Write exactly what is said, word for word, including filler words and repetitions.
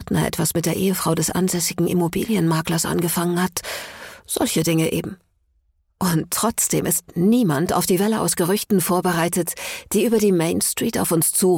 Partner etwas mit der Ehefrau des ansässigen Immobilienmaklers angefangen hat. Solche Dinge eben. Und trotzdem ist niemand auf die Welle aus Gerüchten vorbereitet, die über die Main Street auf uns zu